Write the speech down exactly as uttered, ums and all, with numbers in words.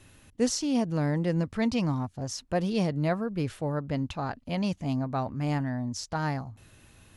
This he had learned in the printing office, but he had never before been taught anything about manner and style.